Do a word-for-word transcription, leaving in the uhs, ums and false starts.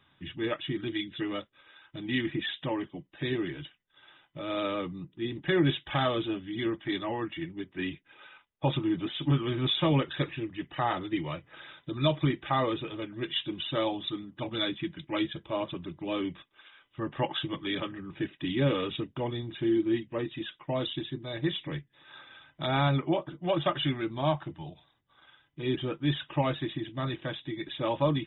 We're actually living through a, a new historical period. Um, the imperialist powers of European origin, with the possibly the, with the sole exception of Japan anyway, the monopoly powers that have enriched themselves and dominated the greater part of the globe for approximately one hundred fifty years, have gone into the greatest crisis in their history. And what, what's actually remarkable is that this crisis is manifesting itself only